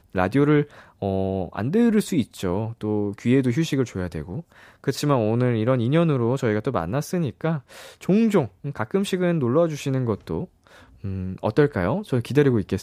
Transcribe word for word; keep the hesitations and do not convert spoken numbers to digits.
라디오를 어, 안 들을 수 있죠. 또 귀에도 휴식을 줘야 되고. 그렇지만 오늘 이런 인연으로 저희가 또 만났으니까 종종 가끔씩은 놀러와 주시는 것도 음, 어떨까요? 저 기다리고 있겠습니다.